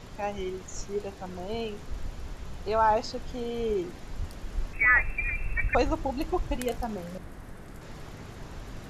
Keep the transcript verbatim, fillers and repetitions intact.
Ele tira também. Eu acho que coisa o público cria também, né?